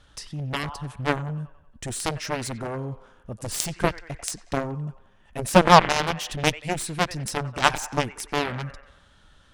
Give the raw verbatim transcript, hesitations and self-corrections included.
he not have known, two centuries ago, of the secret exit dome, and somehow managed to make use of it in some ghastly experiment?